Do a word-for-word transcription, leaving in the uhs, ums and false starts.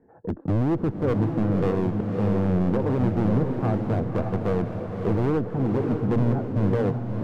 It's new for service members, and what we're going to do in this podcast episode is really kind of get into the nuts and bolts